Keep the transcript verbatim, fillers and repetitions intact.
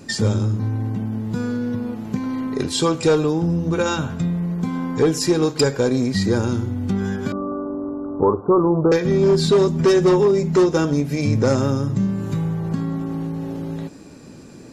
El sol te alumbra, el cielo te acaricia. Por solo un beso te doy toda mi vida.